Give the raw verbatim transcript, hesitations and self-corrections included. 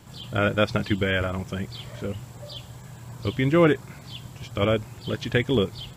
Uh, that's not too bad, I don't think. So, hope you enjoyed it. Just thought I'd let you take a look.